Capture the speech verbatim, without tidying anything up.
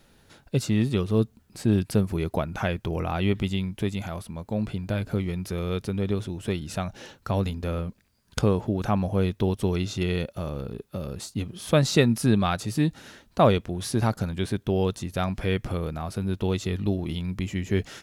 哎，其实有时候是政府也管太多啦，因为毕竟最近还有什么公平待客原则，针对六十五岁以上高龄的客户，他们会多做一些呃呃，也算限制嘛。其实倒也不是，他可能就是多几张 paper， 然后甚至多一些录音，必须去